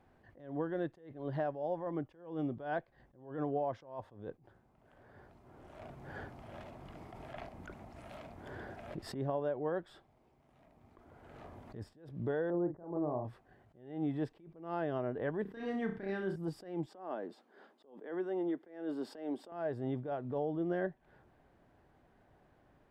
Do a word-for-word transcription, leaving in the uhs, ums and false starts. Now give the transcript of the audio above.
and we're going to take and have all of our material in the back, and we're going to wash off of it. You see how that works? It's just barely coming off. And then you just keep an eye on it. Everything in your pan is the same size. So if everything in your pan is the same size and you've got gold in there,